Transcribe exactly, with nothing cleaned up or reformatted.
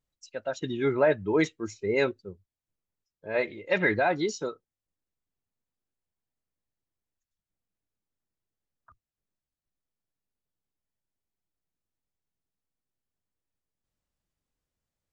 Diz que a taxa de juros lá é dois por cento. É, é verdade isso?